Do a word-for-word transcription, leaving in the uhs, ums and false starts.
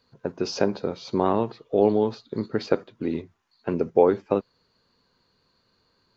at the center smiled almost imperceptibly, and the boy felt